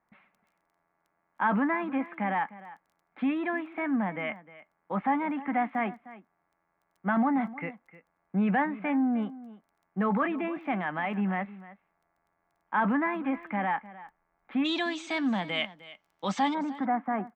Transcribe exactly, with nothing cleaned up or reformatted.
危ないですから黄色い線までお下がりください。まもなくにばん線に上り電車が参ります。危ないですから黄色い線までお下がりください。